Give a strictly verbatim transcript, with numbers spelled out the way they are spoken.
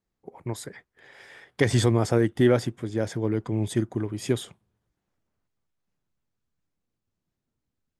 o no sé, que sí son más adictivas y pues ya se vuelve como un círculo vicioso.